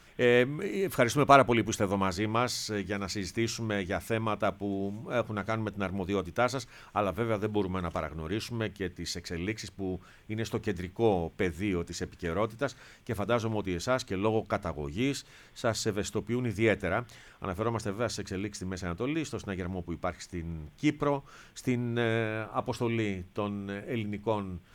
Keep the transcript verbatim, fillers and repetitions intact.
Ε, ευχαριστούμε πάρα πολύ που είστε εδώ μαζί μας για να συζητήσουμε για θέματα που έχουν να κάνουν με την αρμοδιότητά σας, αλλά βέβαια δεν μπορούμε να παραγνωρίσουμε και τις εξελίξεις που είναι στο κεντρικό πεδίο της επικαιρότητας και φαντάζομαι ότι εσάς και λόγω καταγωγής σας ευαισθητοποιούν ιδιαίτερα. Αναφερόμαστε βέβαια στις εξελίξεις στη Μέση Ανατολή, στο συναγερμό που υπάρχει στην Κύπρο, στην ε, αποστολή των ελληνικών